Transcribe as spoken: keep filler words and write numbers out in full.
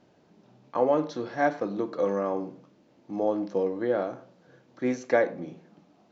I want to Have A Look around Monrovia Please Guide Me